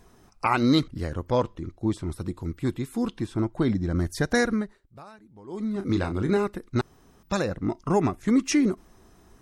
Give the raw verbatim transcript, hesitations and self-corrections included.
anni. Gli aeroporti in cui sono stati compiuti i furti sono quelli di Lamezia Terme, Bari, Bologna, Milano Linate, Palermo, Roma Fiumicino